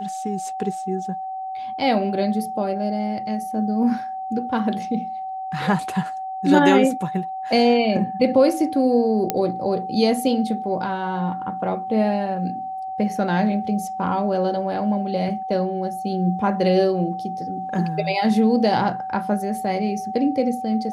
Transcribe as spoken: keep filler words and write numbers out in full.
se, se precisa. É, um grande spoiler é essa do, do padre. Ah, tá. Já deu Mas spoiler. é, depois se tu. ol- ol- E assim, tipo, a, a própria personagem principal, ela não é uma mulher tão assim, padrão, que, tu- o que Aham. também ajuda a, a fazer a série super interessante